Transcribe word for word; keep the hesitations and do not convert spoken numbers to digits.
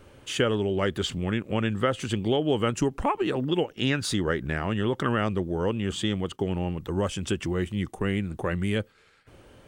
shed a little light this morning on investors in global events who are probably a little antsy right now. And you're looking around the world and you're seeing what's going on with the Russian situation, Ukraine and Crimea.